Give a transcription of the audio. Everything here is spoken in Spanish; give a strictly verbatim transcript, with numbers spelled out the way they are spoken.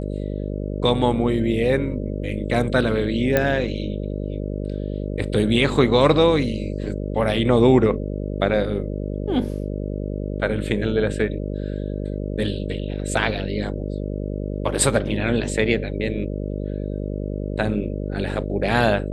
como muy bien, me encanta la bebida y estoy viejo y gordo y por ahí no duro para, para el final de la serie, del- de la saga, digamos. Por eso terminaron la serie también tan a las apuradas.